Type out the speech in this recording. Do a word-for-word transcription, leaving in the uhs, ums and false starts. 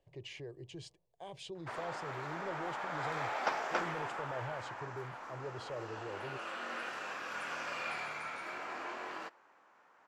market share. It's just absolutely fascinating. Even though Wall Street was only forty minutes from my house, it could have been on the other side of the road.